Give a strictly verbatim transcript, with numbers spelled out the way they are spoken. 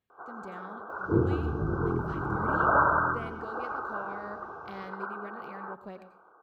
them down early, like five thirty, then go get in the car and maybe run an errand real quick,